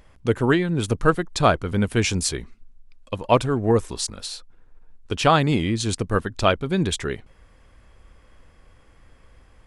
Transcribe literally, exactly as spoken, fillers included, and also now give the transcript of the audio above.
The Korean is the perfect type of inefficiency, of utter worthlessness. The Chinese is the perfect type of industry.